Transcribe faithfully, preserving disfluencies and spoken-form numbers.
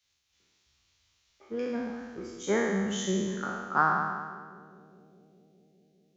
фильм исчезнувший каскад